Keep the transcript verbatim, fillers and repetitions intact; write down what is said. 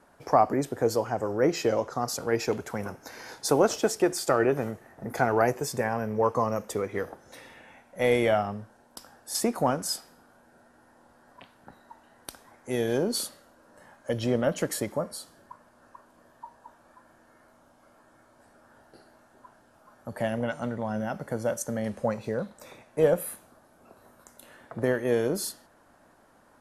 properties because they'll have a ratio, a constant ratio between them. So let's just get started and, and kind of write this down and work on up to it here. A um, sequence is a geometric sequence. Okay, I'm going to underline that because that's the main point here. If there is